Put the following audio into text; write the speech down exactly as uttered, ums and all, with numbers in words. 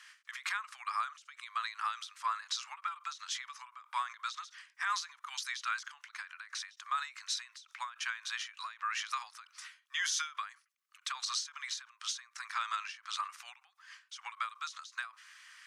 If you can't afford a home, speaking of money and homes and finances, what about a business? You ever thought about buying a business? Housing, of course, these days, complicated access to money, consent, supply chains, issues, labour issues, the whole thing. New survey tells us seventy-seven percent think home ownership is unaffordable. So what about a business? Now,